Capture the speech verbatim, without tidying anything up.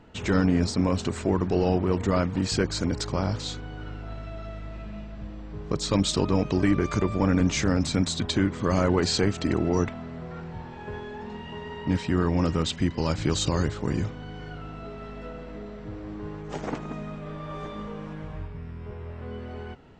Journey is the most affordable all-wheel drive V six in its class. But some still don't believe it could have won an Insurance Institute for Highway Safety award. And if you are one of those people, I feel sorry for you.